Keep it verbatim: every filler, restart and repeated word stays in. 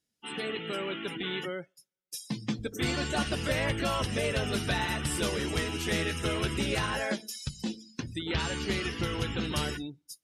Traded fur with the beaver. The beaver thought the bear coat made him look bad, so he went and traded fur with the otter. The otter traded fur with the marten.